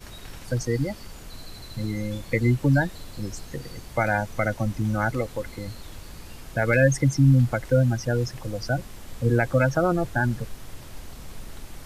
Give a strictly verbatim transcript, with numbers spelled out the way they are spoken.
esta serie, eh, película, este, para, para continuarlo, porque la verdad es que sí me impactó demasiado ese Colosal. El acorazado no tanto.